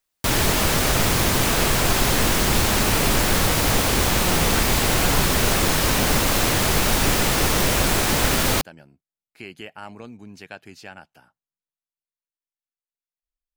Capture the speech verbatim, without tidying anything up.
그에게 아무런 문제가 되지 않았다.